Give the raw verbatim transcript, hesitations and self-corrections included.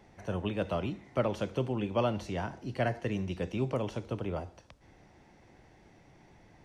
Caràcter obligatori per al sector públic valencià i caràcter indicatiu per al sector privat.